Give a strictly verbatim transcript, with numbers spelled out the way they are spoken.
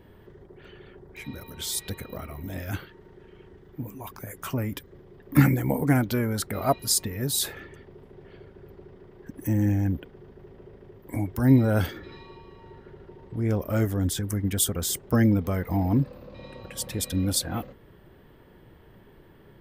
Should be able to stick it right on there. We'll lock that cleat. And then what we're going to do is go up the stairs. And we'll bring the wheel over and see if we can just sort of spring the boat on. We're just testing this out.